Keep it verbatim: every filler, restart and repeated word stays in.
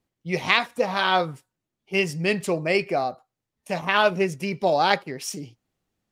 you have to have his mental makeup to have his deep ball accuracy.